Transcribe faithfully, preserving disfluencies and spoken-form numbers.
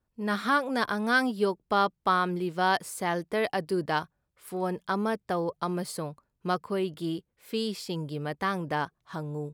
ꯅꯍꯥꯛꯅ ꯑꯉꯥꯡ ꯌꯣꯛꯄ ꯄꯥꯝꯂꯤꯕ ꯁꯦꯜꯇꯔ ꯑꯗꯨꯗ ꯐꯣꯟ ꯑꯃ ꯇꯧ ꯑꯃꯁꯨꯡ ꯃꯈꯣꯏꯒꯤ ꯐꯤꯁꯤꯡꯒꯤ ꯃꯇꯥꯡꯗ ꯍꯪꯎ꯫